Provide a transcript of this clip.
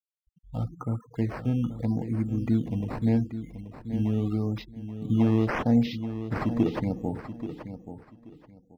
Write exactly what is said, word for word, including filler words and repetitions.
Appropriation M O E Building and Management, Neuroscience Institute of Singapore.